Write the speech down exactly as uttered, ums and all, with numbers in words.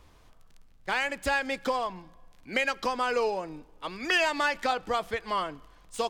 Cause anytime me come, me no come alone. And me and Michael Prophet, man. So